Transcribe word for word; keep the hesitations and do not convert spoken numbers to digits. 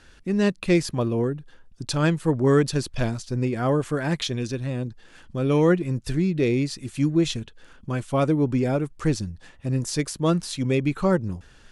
"In that case, my lord, the time for words has passed, and the hour for action is at hand. My lord, in three days, if you wish it, my father will be out of prison, and in six months you may be cardinal."